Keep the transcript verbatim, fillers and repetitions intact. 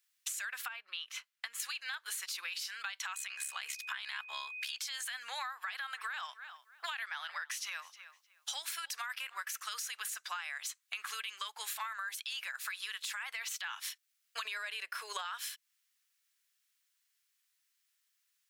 certified meat, and sweeten up the situation by tossing sliced pineapple, peaches, and more right on the grill. Watermelon works too. Whole Foods Market works closely with suppliers, including local farmers eager for you to try their stuff. When you're ready to cool off,